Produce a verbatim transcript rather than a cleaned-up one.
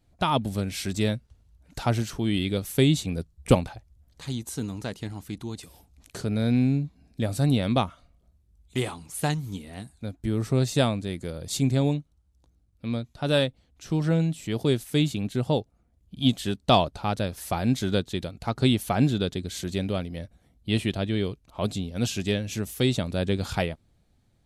大部分时间它是处于一个飞行的状态。它一次能在天上飞多久？可能两三年吧。两三年？那比如说像这个信天翁，那么它在出生学会飞行之后，一直到它在繁殖的这段，它可以繁殖的这个时间段里面，也许它就有好几年的时间是飞翔在这个海洋。